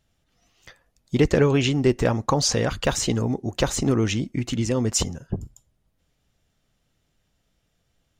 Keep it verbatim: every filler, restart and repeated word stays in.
Il est à l'origine des termes cancer, carcinome ou carcinologie utilisés en médecine.